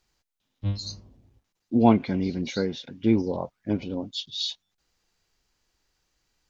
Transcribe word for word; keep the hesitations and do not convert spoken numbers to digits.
One can even trace doo-wop influences.